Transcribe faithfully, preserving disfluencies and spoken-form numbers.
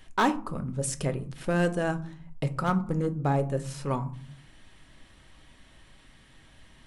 Icon was carried further, accompanied by the throng.